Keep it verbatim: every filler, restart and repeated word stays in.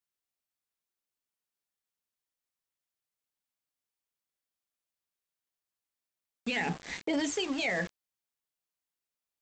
Yeah, yeah, the same here.